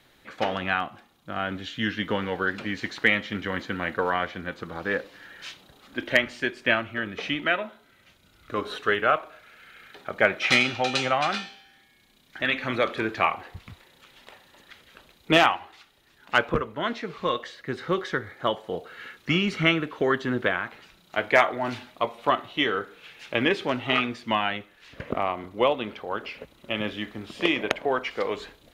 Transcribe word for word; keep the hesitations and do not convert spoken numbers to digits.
falling out. Uh, I'm just usually going over these expansion joints in my garage, and that's about it. The tank sits down here in the sheet metal, goes straight up. I've got a chain holding it on, and it comes up to the top. Now, I put a bunch of hooks, because hooks are helpful. These hang the cords in the back. I've got one up front here, and this one hangs my um, welding torch. And as you can see, the torch goes